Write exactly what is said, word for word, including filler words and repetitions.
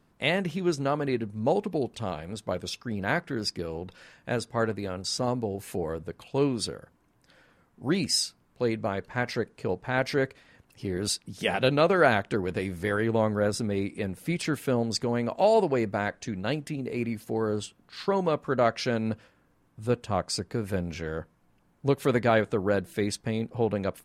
And he was nominated multiple times by the Screen Actors Guild as part of the ensemble for The Closer. Reese, played by Patrick Kilpatrick, here's yet another actor with a very long resume in feature films going all the way back to nineteen eighty-four's Troma production, The Toxic Avenger. Look for the guy with the red face paint holding up